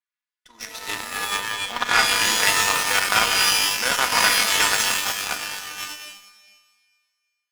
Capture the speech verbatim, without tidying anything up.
Tout juste élu, le honorable Michael Bernard meurt avant la confirmation.